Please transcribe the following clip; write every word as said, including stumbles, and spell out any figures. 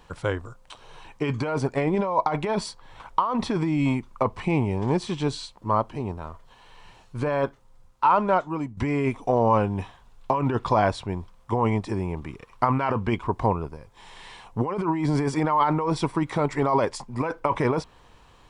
their favor. It doesn't. And, you know, I guess I'm to the opinion, and this is just my opinion now, that I'm not really big on underclassmen going into the N B A. I'm not a big proponent of that. One of the reasons is, you know, I know it's a free country and all that. Let, okay, let's